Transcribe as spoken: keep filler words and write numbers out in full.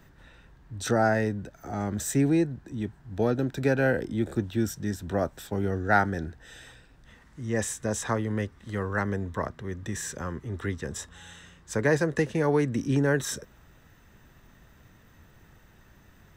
dried um, seaweed. You boil them together. You could use this broth for your ramen. Yes, that's how you make your ramen broth, with these um, ingredients. So guys, I'm taking away the innards.